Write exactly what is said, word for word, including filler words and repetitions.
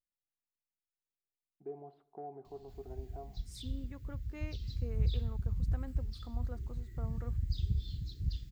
vemos cómo mejor nos organizamos. Sí, yo creo que, que en lo que justamente buscamos las cosas para un refugio